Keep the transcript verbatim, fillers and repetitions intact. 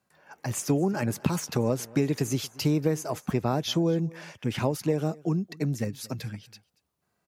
Als Sohn eines Pastors bildete sich Teves auf Privatschulen, durch Hauslehrer und im Selbstunterricht.